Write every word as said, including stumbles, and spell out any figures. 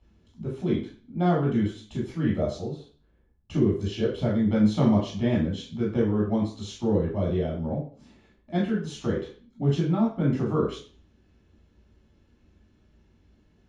The fleet now reduced to three vessels, two of the ships having been so much damaged that they were at once destroyed by the admiral, entered the strait, which had not been traversed